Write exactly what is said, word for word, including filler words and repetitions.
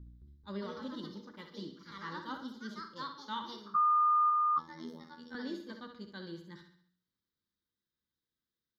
อวัยวะเพศหญิงที่ปกตินะคะแล้วก็ อี พี สิบเอ็ดก็คลิตอริสแล้วก็คลิตอริสนะ